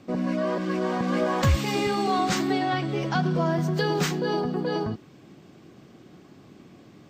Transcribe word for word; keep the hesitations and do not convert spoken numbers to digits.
You want me like the other boys do.